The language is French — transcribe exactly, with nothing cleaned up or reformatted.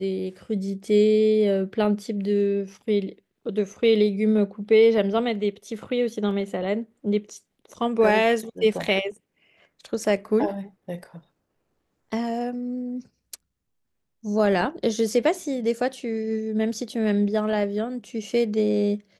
des crudités, heu, plein de types de fruits et lé de fruits et légumes coupés. J'aime bien mettre des petits fruits aussi dans mes salades, des petites Ah oui, framboises ou des d'accord. fraises. Je trouve ça cool. Ah ouais, d'accord. Hem, voilà. Je sais pas si des fois tu même si tu aimes bien la viande, tu fais des